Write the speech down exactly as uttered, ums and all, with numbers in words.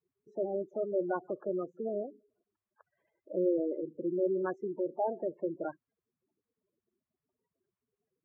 son muchos los lazos que nos unen. Eh, el primero y más importante es que entre